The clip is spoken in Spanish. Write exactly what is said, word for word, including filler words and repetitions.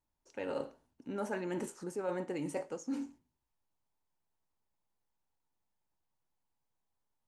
pero no se alimenta exclusivamente de insectos.